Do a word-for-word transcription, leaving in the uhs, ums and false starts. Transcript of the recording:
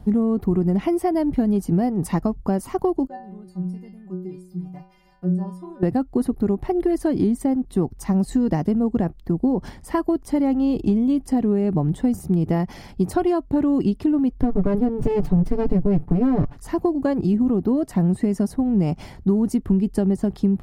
으로 도로는 한산한 편이지만 작업과 사고 구간으로 정체되는 곳들이 있습니다. 먼저 서울 외곽고속도로 판교에서 일산 쪽 장수 나들목을 앞두고 사고 차량이 일, 이 차로에 멈춰 있습니다. 이 처리 여파로 이 킬로미터 구간 현재 정체가 되고 있고요. 사고 구간 이후로도 장수에서 송내, 노오지 분기점에서 김포